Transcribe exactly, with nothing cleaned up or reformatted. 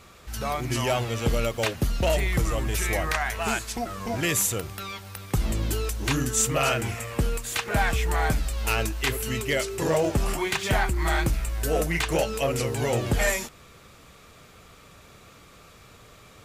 All the youngers are gonna go bonkers on this one. Listen, Roots man, Splash man, and if we get broke, we jack man. What we got on the road?